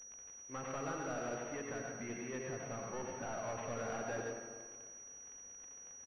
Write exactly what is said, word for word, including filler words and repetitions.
مثلا در راستی تطبیقی تصوف در آثار ادبی